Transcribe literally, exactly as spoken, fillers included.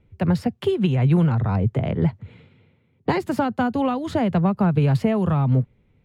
heittämässä kiviä junaraiteille. Näistä saattaa tulla useita vakavia seuraamuksia.